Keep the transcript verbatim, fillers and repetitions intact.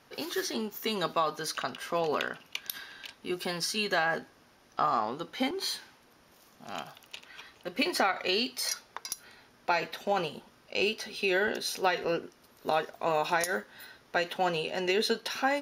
Interesting thing about this controller, you can see that uh, the pins, uh, the pins are eight by twenty. eight here, slightly uh, higher by twenty, and there's a tiny